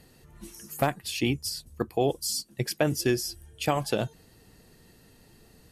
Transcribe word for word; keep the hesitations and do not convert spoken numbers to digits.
Fact sheets, reports, expenses, charter.